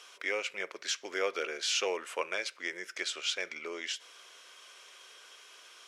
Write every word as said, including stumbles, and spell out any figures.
ποιος μία από τις σπουδαιότερες soul φωνές που γεννήθηκε στο Σεντ Λούις.